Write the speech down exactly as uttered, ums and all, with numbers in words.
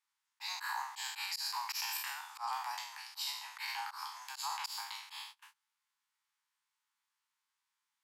Nächstes Wunschhefte waren beiden Mädchen im Kindergarten besonders verliebt.